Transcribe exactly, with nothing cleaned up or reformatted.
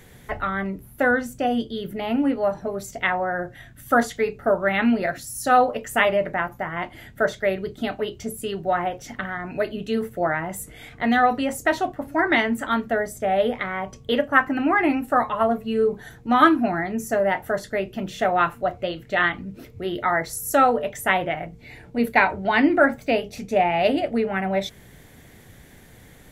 On Thursday evening, we will host our first grade program. We are so excited about that. First grade, we can't wait to see what, um, what you do for us. And there will be a special performance on Thursday at eight o'clock in the morning for all of you Longhorns so that first grade can show off what they've done. We are so excited. We've got one birthday today. We want to wish